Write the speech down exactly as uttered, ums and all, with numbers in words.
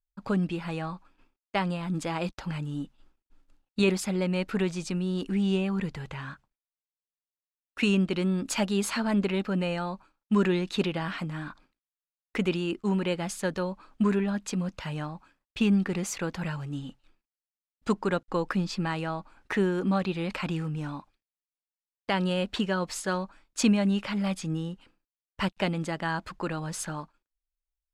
곤비하여 땅에 앉아 애통하니 예루살렘의 부르짖음이 위에 오르도다. 귀인들은 자기 사환들을 보내어 물을 기르라 하나 그들이 우물에 갔어도 물을 얻지 못하여 빈 그릇으로 돌아오니 부끄럽고 근심하여 그 머리를 가리우며 땅에 비가 없어 지면이 갈라지니 밭 가는 자가 부끄러워서